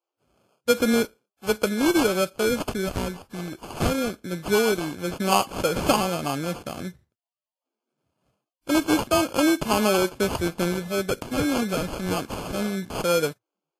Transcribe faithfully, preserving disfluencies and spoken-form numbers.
What the, what the media refers to as the silent majority was not so silent on this one. And if you spent any time at Oak Sisters, then you've heard that twenty-one of us want some sort of